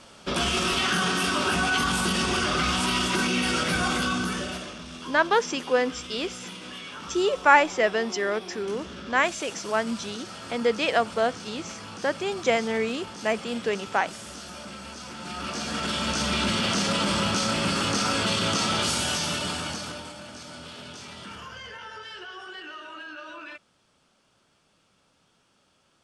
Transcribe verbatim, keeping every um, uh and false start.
Number sequence is T five seven zero two nine six one G and the date of birth is thirteenth January nineteen twenty-five.